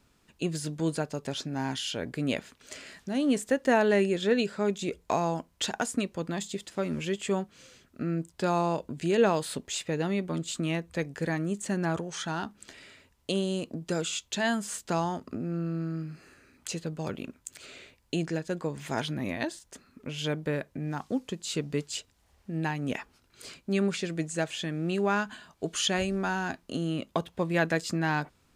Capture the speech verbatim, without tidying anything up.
i wzbudza to też nasz gniew. No i niestety, ale jeżeli chodzi o czas niepłodności w Twoim życiu, to wiele osób, świadomie bądź nie, te granice narusza i dość często mm, Cię to boli. I dlatego ważne jest, żeby nauczyć się być na nie. Nie musisz być zawsze miła, uprzejma i odpowiadać na